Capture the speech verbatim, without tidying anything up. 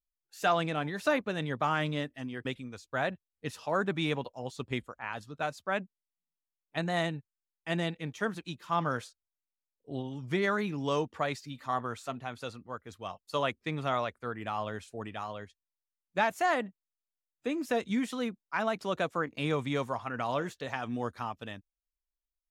selling it on your site, but then you're buying it and you're making the spread. It's hard to be able to also pay for ads with that spread. And then, and then in terms of e-commerce, very low priced e-commerce sometimes doesn't work as well. So like things are like thirty dollars, forty dollars. That said, things that usually I like to look up for an A O V over one hundred dollars to have more confidence